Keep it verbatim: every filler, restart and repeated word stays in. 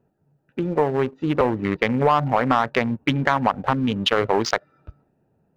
邊個會知道愉景灣海馬徑邊間雲吞麵最好食